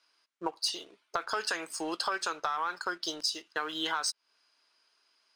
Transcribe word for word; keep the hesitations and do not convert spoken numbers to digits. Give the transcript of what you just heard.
目前，特區政府推進大灣區建設有以下